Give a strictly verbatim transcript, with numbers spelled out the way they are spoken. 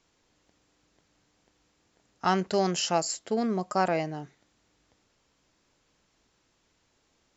антон шастун макарена